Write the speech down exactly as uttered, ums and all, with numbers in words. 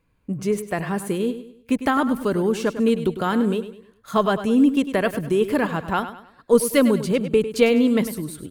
جس طرح سے کتاب فروش اپنی دکان میں خواتین کی طرف دیکھ رہا تھا اس سے مجھے بے چینی محسوس ہوئی۔